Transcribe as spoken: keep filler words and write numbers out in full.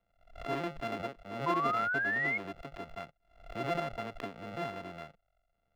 கொள்ளைத் தலைவர் ஒவ்வொருவராக வெளியே இழுத்து போட்டார். எதிரா பணத்தை என்று ஏறினார்.